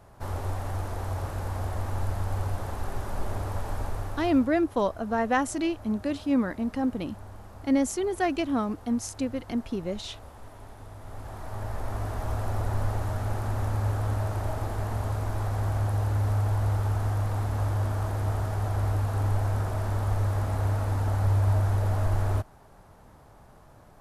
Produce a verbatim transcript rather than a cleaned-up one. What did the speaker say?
I am brimful of vivacity and good humor in company, and as soon as I get home am stupid and peevish.